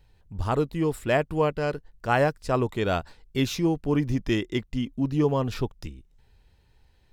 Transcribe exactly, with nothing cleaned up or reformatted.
ভারতীয় flat water kayak চালকেরা এশীয় পরিধিতে একটি উদীয়মান শক্তি।